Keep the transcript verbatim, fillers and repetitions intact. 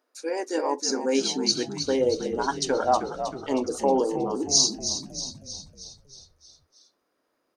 Further observations would clear the latter up in the following months.